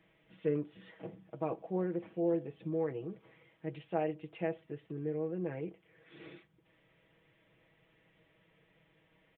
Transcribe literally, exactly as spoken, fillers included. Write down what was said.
since about quarter to four this morning. I decided to test this in the middle of the night.